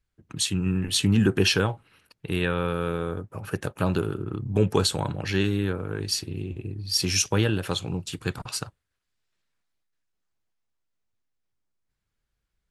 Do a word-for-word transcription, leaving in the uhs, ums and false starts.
C'est une, c'est une île de pêcheurs. Et euh, bah, en fait, t'as plein de bons poissons à manger. Euh, et c'est, c'est juste royal la façon dont ils préparent ça.